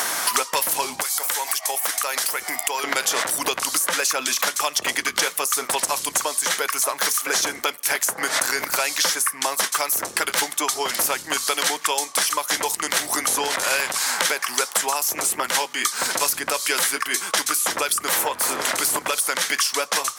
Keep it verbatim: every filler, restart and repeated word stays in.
Rapper voll Wacker Front, ich brauch für deinen Track einen Dolmetscher. Bruder, du bist lächerlich, kein Punch gegen den Jefferson. Trotz achtundzwanzig Battles, Angriffsfläche in deinem Text mit drin. Reingeschissen, Mann, so kannst du keine Punkte holen. Zeig mir deine Mutter und ich mach ihr noch nen Hurensohn, ey. Battle Rap zu hassen ist mein Hobby. Was geht ab, ja Sippi? Du bist und bleibst ne Fotze, du bist und bleibst ein Bitch-Rapper.